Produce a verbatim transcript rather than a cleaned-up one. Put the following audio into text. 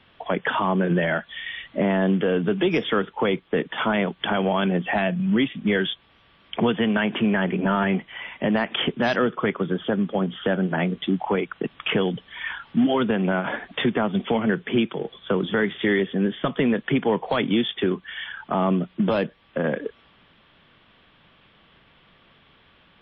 quite common there. And uh, the biggest earthquake that tai- Taiwan has had in recent years was in nineteen ninety-nine, and that that earthquake was a seven point seven magnitude quake that killed more than uh, two thousand four hundred people. So it was very serious, and it's something that people are quite used to. Um, but uh,